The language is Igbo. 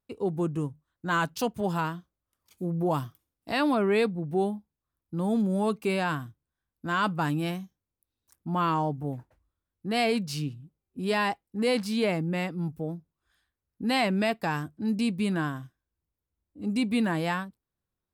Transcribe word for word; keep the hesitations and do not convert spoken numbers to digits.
obodo na-achụpụ ha ugbu a e nwere ebubo na ụmụ nwoke a na-abanye ma ọ bụ na-eji ya na-eji ya eme mpụ na-eme ka ndị bi na ndị bi na ya